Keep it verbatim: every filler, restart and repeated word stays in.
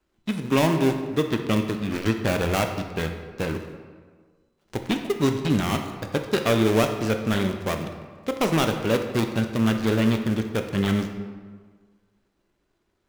i wglądów dotyczących ich życia, relacji czy celów. Po kilku godzinach efekty ayahuaski zaczynają słabnąć. To czas na refleksję i często na dzielenie się doświadczeniami.